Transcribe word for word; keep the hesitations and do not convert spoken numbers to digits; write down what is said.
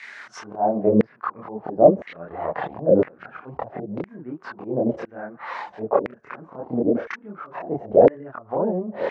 zu sagen, wir müssen gucken, wo wir sonst Leute herkriegen. Also man spricht dafür, diesen Weg zu gehen und nicht zu sagen, wir gucken jetzt ganz Leute, die mit ihrem Studium schon fertig sind, die alle Lehrer wollen,